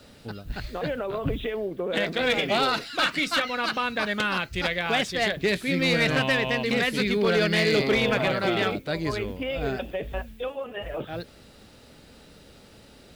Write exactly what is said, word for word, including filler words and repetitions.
No, io non avevo ricevuto. Ecco, ah, ma qui siamo una banda di matti, ragazzi. Cioè, che qui mi state no, mettendo in mezzo tipo Lionello ne... prima no, che non abbiamo. Volentieri la prestazione. Al...